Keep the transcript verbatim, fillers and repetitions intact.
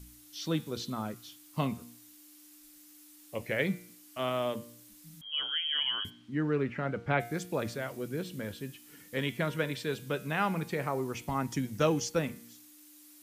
sleepless nights, hunger. Okay? Uh, you're really trying to pack this place out with this message. And he comes back and he says, but now I'm going to tell you how we respond to those things.